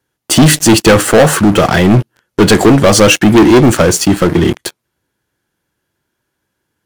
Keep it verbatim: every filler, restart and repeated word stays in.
Tieft sich der Vorfluter ein, wird der Grundwasserspiegel ebenfalls tiefer gelegt.